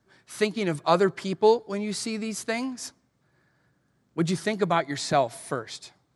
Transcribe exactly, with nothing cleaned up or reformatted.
thinking of other people when you see these things? Would you think about yourself first?